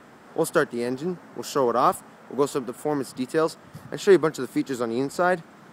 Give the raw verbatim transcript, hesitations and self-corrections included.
We'll start the engine, we'll show it off, we'll go through some performance details, and show you a bunch of the features on the inside.